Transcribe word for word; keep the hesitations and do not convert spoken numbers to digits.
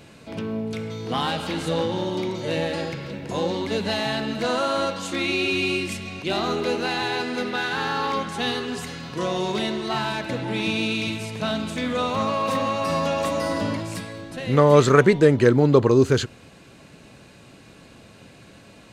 Life is older, older than the trees, younger than the mountains, growing like a breeze, country roads. Nos repiten que el mundo produce